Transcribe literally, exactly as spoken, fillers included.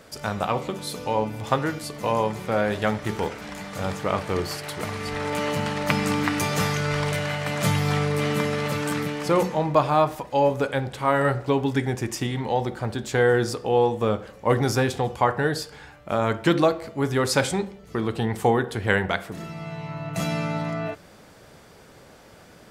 and the outlooks of hundreds of uh, young people uh, throughout those two hours. So on behalf of the entire Global Dignity team, all the country chairs, all the organizational partners, uh, good luck with your session. We're looking forward to hearing back from you.